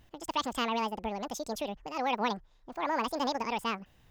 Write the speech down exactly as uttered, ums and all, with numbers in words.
For just a fraction of time, I realized that the bird meant to shoot the intruder without a word of warning, and for a moment I seemed unable to utter a sound.